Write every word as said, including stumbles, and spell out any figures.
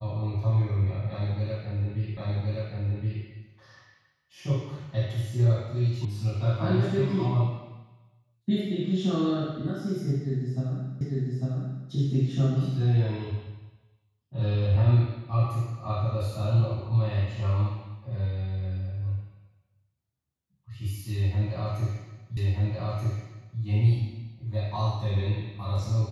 A, unutamıyorum ya. Yani, böyle, bende bir yani, böyle, bende bir şok etkisi yarattığı için sınıfta Kanka kalmıştım peki ama çiftlik kişi olarak nasıl hissettirdi sana? Hissettirdi sana çiftlik kişi olmak? işte, yani, eee, hem artık arkadaşlarımla okumayacağım, eee, hissi hem de artık hem de artık yeni ve alt devrin arasında